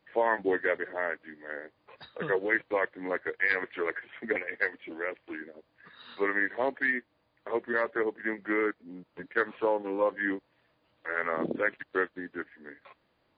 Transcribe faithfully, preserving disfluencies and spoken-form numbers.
farm boy guy behind you, man. Like I waist locked him like an amateur, like some kind of amateur wrestler, you know. But I mean, Humpy, I hope you're out there. I hope you're doing good. And, and Kevin Sullivan, I love you. And uh, thank you for everything you did for me.